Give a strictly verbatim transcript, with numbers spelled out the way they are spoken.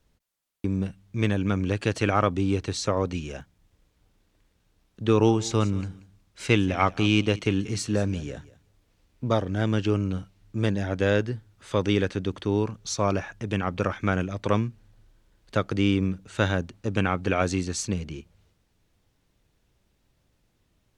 من المملكة العربية السعودية. دروس في العقيدة الإسلامية. برنامج من إعداد فضيلة الدكتور صالح بن عبد الرحمن الأطرم، تقديم فهد بن عبد العزيز السنيدي.